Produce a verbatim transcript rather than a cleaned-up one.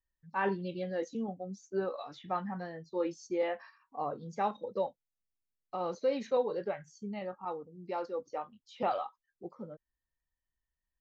巴黎那边的金融公司，呃，去帮他们做一些呃营销活动。呃，所以说我的短期内的话，我的目标就比较明确了，我可能。